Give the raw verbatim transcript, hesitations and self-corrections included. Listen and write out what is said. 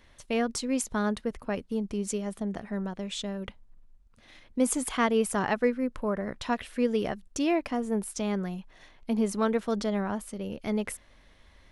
failed to respond with quite the enthusiasm that her mother showed. Missus Hattie saw every reporter talked freely of dear Cousin Stanley and his wonderful generosity, and ex-